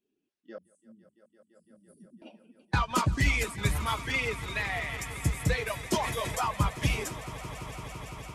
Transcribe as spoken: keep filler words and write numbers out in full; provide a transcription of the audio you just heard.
Out my business, my business. Stay the fuck about my business.